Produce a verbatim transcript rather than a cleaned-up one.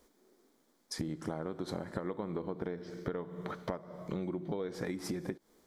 Sí, claro, tú sabes que hablo con dos o tres, pero pues para un grupo de seis, siete